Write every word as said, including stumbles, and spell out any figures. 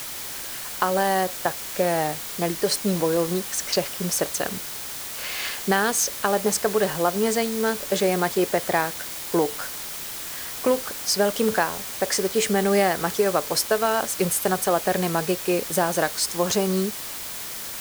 ale také nelítostný bojovník s křehkým srdcem. Nás ale dneska bude hlavně zajímat, že je Matěj Petrák kluk. Kluk s velkým K, tak se totiž jmenuje Matějova postava z inscenace Laterny Magiky Zázrak stvoření.